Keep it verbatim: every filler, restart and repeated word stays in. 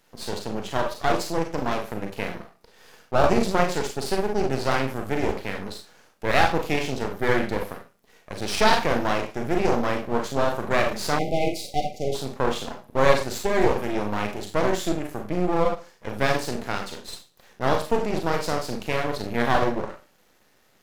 system which helps isolate the mic from the camera. While these mics are specifically designed for video cameras, their applications are very different. As a shotgun mic, the video mic works well for grabbing sound bites up close and personal, whereas the stereo video mic is better suited for B-roll, events, and concerts. Now let's put these mics on some cameras and hear how they work.